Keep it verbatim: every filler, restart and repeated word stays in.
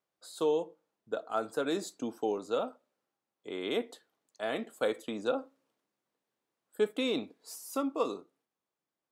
So the answer is two fours are eight and five threes are fifteen. Simple.